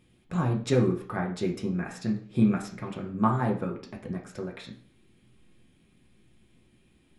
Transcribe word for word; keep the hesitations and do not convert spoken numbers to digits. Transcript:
By Jove, cried J T Maston, he mustn't count on my vote at the next election.